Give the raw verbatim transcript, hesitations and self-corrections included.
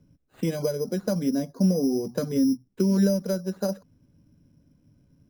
Sin embargo, pues también hay como, también tú la otra vez estabas